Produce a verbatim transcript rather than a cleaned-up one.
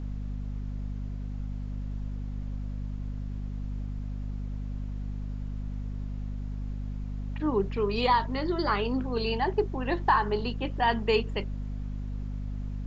true true, ये आपने जो लाइन बोली ना कि पूरे फैमिली के साथ देख सकते